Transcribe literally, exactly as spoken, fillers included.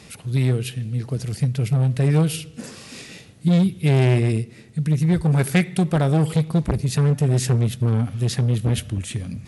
los judíos en mil cuatrocientos noventa y dos, y eh, en principio como efecto paradójico precisamente de esa misma, de esa misma expulsión.